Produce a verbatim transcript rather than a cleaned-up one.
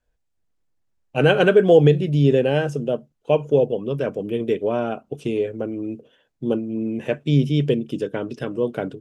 อันนั้นอันนั้นเป็นโมเมนต์ที่ดีเลยนะสำหรับครอบครัวผมตั้งแต่ผมยังเด็กว่าโอเคมันมันแฮปปี้ที่เป็นกิจกรรมที่ทำร่วมกัน